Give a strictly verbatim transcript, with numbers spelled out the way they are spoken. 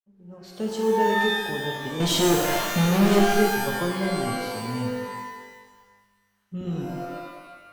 のスタジオ代結構だって練習何年やってるか分かんないんですよね。うん。